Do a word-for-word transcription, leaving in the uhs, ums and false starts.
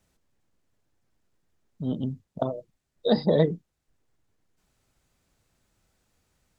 م- م. آه.